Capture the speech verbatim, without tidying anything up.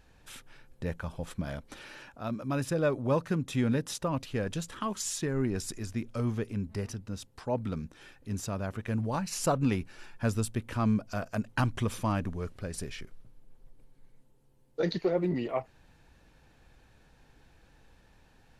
Decker Hofmeyr. Um, Marisela, welcome to you. And let's start here. Just how serious is the over-indebtedness problem in South Africa, and why suddenly has this become uh, an amplified workplace issue? Thank you for having me. I-